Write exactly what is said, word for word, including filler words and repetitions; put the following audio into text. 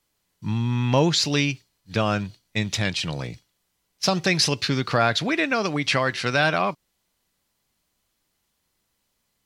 mostly done intentionally. Some things slip through the cracks. We didn't know that we charged for that. Oh,